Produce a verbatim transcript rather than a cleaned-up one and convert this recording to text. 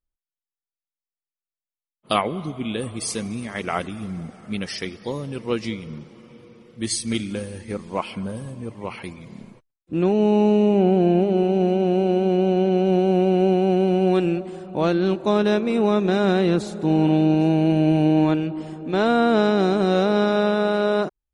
أعوذ بالله السميع العليم من الشيطان الرجيم. بسم الله الرحمن الرحيم. نون والقلم وما يسطرون. ما